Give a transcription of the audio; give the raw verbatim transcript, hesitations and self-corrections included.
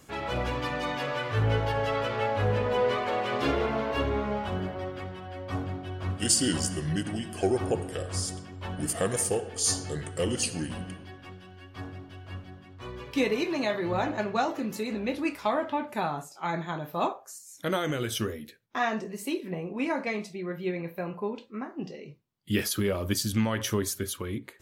This is the Midweek Horror Podcast with Hannah Fox and Ellis Reed. Good evening, everyone, and welcome to the Midweek Horror Podcast. I'm Hannah Fox. And I'm Ellis Reed. And this evening, we are going to be reviewing a film called Mandy. Yes, we are. This is my choice this week.